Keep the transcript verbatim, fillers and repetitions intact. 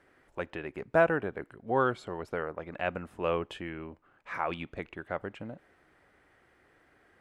Like, did it get better? Did it get worse? Or was there like an ebb and flow to how you picked your coverage in it?